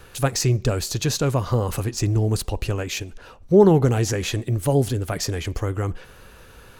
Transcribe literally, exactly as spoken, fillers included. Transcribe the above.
vaccine dose to just over half of its enormous population. One organisation involved in the vaccination programme